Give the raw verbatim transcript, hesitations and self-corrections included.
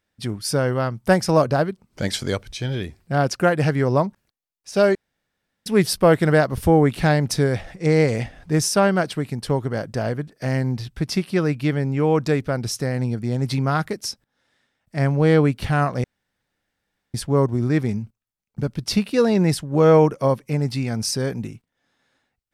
So um, thanks a lot, David. Thanks for the opportunity. Uh, it's great to have you along. So as we've spoken about before we came to air, there's so much we can talk about, David, and particularly given your deep understanding of the energy markets and where we currently are in this world we live in, but particularly in this world of energy uncertainty.